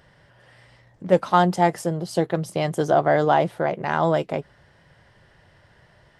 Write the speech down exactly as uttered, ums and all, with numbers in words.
the context and the circumstances of our life right now. Like I